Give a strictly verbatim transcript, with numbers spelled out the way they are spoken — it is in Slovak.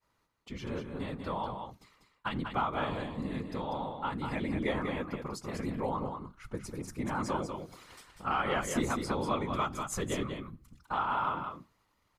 Čiže nie je to ani Pavel, nie je to ani Hellinger, je to proste Riblon, špecifický názov. A jazdci absolvovali dvadsaťsedem a